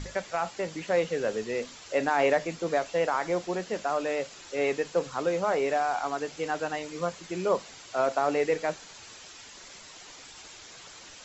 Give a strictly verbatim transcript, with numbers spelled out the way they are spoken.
একটা ট্রাস্টের বিষয় এসে যাবে যে এ, না এরা কিন্তু ব্যবসা এর আগেও করেছে, তাহলে এ, এদের তো ভালোই হয়, এরা আমাদের চেনা জানা ইউনিভার্সিটির লোক, আহ, তাহলে এদের কাছ